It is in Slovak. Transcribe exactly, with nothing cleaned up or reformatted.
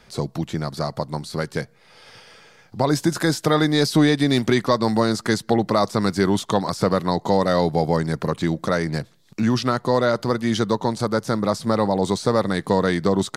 Putina v západnom svete. Balistické strely nie sú jediným príkladom vojenskej spolupráce medzi Ruskom a Severnou Kóreou vo vojne proti Ukrajine. Južná Kórea tvrdí, že do konca decembra smerovalo zo Severnej Kórey do Ruska